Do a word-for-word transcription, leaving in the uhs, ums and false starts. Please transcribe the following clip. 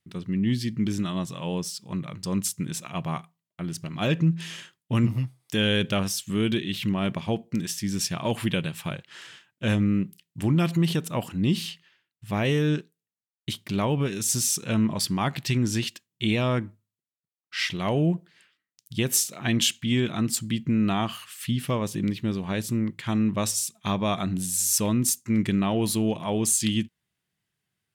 Das Menü sieht ein bisschen anders aus und ansonsten ist aber alles beim Alten. Und mhm. äh, das würde ich mal behaupten, ist dieses Jahr auch wieder der Fall. Ähm, wundert mich jetzt auch nicht, weil ich glaube, es ist ähm, aus Marketing-Sicht eher schlau, jetzt ein Spiel anzubieten nach FIFA, was eben nicht mehr so heißen kann, was aber ansonsten genauso aussieht